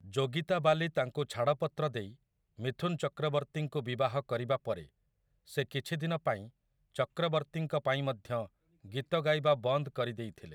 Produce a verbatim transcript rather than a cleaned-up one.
ଯୋଗିତା ବାଲି ତାଙ୍କୁ ଛାଡ଼ପତ୍ର ଦେଇ ମିଥୁନ୍ ଚକ୍ରବର୍ତ୍ତୀଙ୍କୁ ବିବାହ କରିବା ପରେ ସେ କିଛି ଦିନ ପାଇଁ ଚକ୍ରବର୍ତ୍ତୀଙ୍କ ପାଇଁ ମଧ୍ୟ ଗୀତ ଗାଇବା ବନ୍ଦ କରିଦେଇଥିଲେ ।